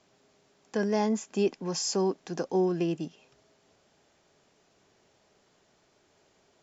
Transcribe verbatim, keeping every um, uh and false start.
the land's deed was sold to the old lady